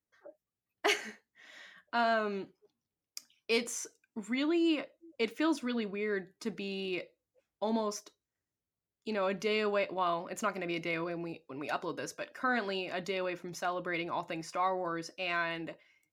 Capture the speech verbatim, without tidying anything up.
um, it's really, it feels really weird to be almost, you know, a day away. Well, it's not going to be a day away when we when we upload this, but currently a day away from celebrating all things Star Wars, and